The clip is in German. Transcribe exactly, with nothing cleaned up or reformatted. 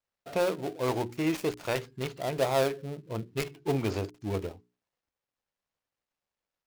wo europäisches Recht nicht eingehalten und nicht umgesetzt wurde.